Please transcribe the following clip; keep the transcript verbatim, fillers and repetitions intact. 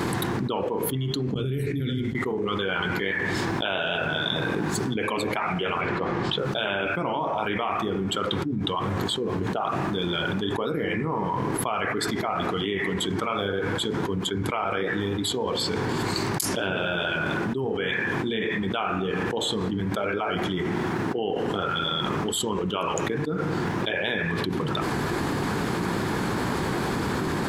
dopo finito un quadriennio olimpico uno deve anche eh, le cose cambiano, ecco. Certo. Eh, però arrivati ad un certo punto, anche solo a metà del, del quadriennio, fare questi calcoli e concentrare, cioè concentrare le risorse eh, dove le medaglie possono diventare likely o, eh, o sono già locked è molto importante.